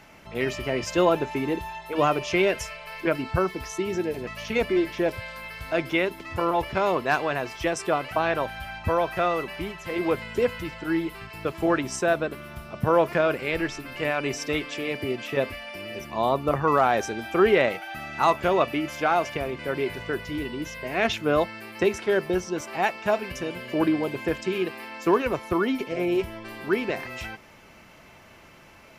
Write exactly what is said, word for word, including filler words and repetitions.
Anderson County still undefeated. It will have a chance to have the perfect season in a championship against Pearl Cone. That one has just gone final. Pearl Cone beats Haywood fifty-three to forty-seven. A Pearl Cone Anderson County state championship is on the horizon. In three A, Alcoa beats Giles County thirty-eight to thirteen, and East Nashville takes care of business at Covington forty-one to fifteen. So we're going to have a three A rematch.